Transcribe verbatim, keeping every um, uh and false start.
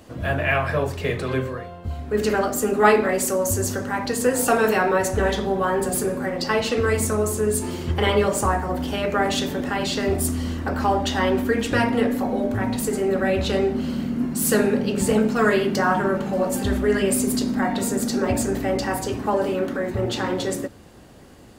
and our healthcare delivery. We've developed some great resources for practices. Some of our most notable ones are some accreditation resources, an annual cycle of care brochure for patients, a cold chain fridge magnet for all practices in the region, some exemplary data reports that have really assisted practices to make some fantastic quality improvement changes.